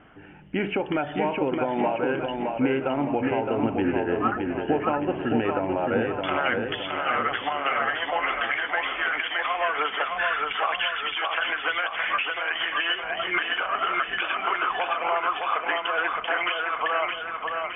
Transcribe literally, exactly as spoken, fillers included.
Bir çox mətbuat orqanları meydanın boşaldığını bildirir. Boşaldırsınız meydanları.